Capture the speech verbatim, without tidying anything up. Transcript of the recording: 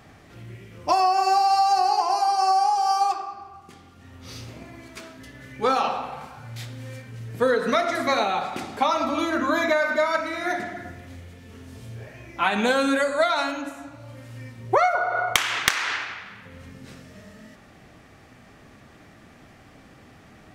Oh! Well, for as much of a convoluted rig I've got here, I know that it runs. Woo!